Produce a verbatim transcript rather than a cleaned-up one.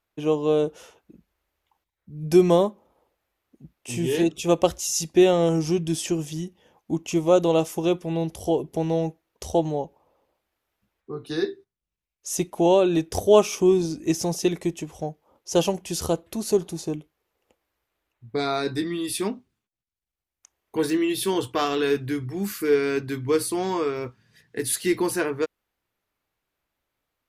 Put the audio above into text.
Genre, euh, demain, tu fais, Ok. tu vas participer à un jeu de survie où tu vas dans la forêt pendant trois, pendant trois mois. Ok. C'est quoi les trois choses essentielles que tu prends? Sachant que tu seras tout seul, tout seul. Bah, des munitions. Quand je dis munitions, je parle de bouffe, euh, de boisson, euh, et tout ce qui est conservé.